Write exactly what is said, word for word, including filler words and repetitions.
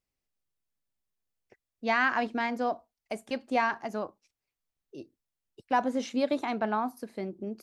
Ja, aber ich meine so, es gibt ja also, i ich glaube, es ist schwierig, ein Balance zu finden